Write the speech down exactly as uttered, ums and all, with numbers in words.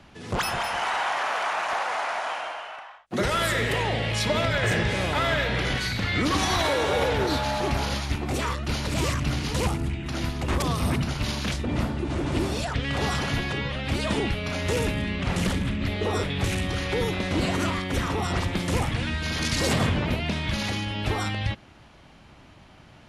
drei, zwei, eins, los!